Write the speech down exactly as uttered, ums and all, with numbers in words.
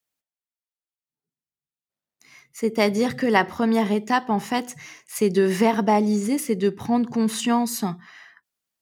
C'est-à-dire que la première étape, en fait, c'est de verbaliser, c'est de prendre conscience